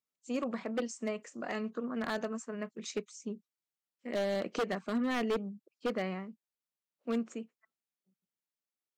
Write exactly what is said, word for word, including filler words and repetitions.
كتير، وبحب السناكس بقى يعني طول ما انا قاعدة مثلا ناكل شيبسي آه كده، فاهمة؟ لب كده يعني. وانتي؟